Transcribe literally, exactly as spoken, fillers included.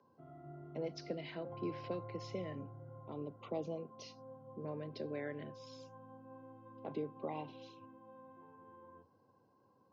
and it's going to help you focus in on the present moment awareness of your breath.